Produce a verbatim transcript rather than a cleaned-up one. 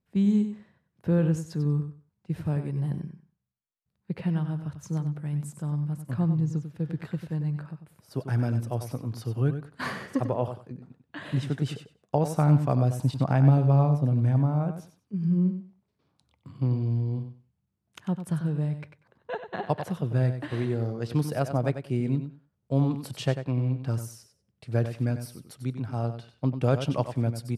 Wie würdest du die Folge nennen? Wir können auch einfach zusammen brainstormen. Was kommen dir so für Begriffe in den Kopf? So einmal ins Ausland und zurück. Aber auch nicht wirklich Aussagen, vor allem weil es nicht nur einmal war, sondern mehrmals. Mhm. Mhm. Hauptsache weg. Hauptsache weg, Career. Ich musste erstmal weggehen, um zu checken, dass die Welt viel mehr zu, zu bieten hat und Deutschland auch viel mehr zu bieten